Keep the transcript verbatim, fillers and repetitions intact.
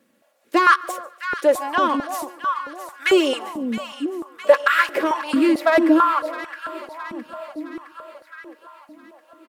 That does not mean that I can't be used by God.